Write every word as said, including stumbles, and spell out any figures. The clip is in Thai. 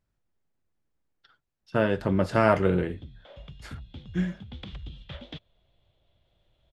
ใช่ธรรมชาติเลย